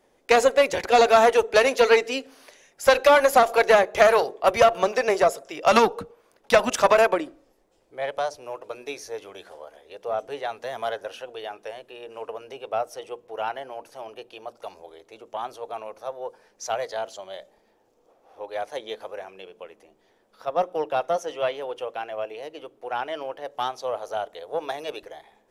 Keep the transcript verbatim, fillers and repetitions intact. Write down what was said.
कह सकते हैं झटका लगा है, जो प्लानिंग चल रही थी सरकार ने साफ कर दिया है, ठहरो अभी आप मंदिर नहीं जा सकती। आलोक, क्या कुछ खबर है बड़ी? मेरे पास नोटबंदी से जुड़ी खबर है। ये तो आप भी जानते हैं, हमारे दर्शक भी जानते हैं कि नोटबंदी के बाद से जो पुराने नोट थे उनकी कीमत कम हो गई थी। जो पाँच सौ का नोट था वो साढ़े चार सौ में हो गया था। ये खबरें हमने भी पढ़ी थी। खबर कोलकाता से जो आई है वो चौंकाने वाली है कि जो पुराने नोट है पाँच सौ और हज़ार के, वो महंगे बिक रहे हैं।